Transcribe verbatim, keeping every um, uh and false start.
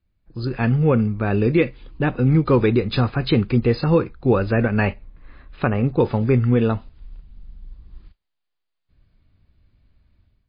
dự án nguồn và lưới điện đáp ứng nhu cầu về điện cho phát triển kinh tế xã hội của giai đoạn này. Phản ánh của phóng viên Nguyên Long.